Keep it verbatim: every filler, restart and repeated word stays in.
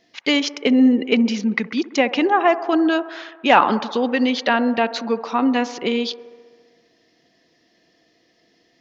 Beschäftigt in in diesem Gebiet der Kinderheilkunde. Ja, und so bin ich dann dazu gekommen, dass ich